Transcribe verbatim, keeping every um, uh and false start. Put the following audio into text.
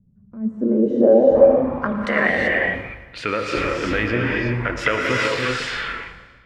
Isolation. I'll do it. So that's amazing and selfless.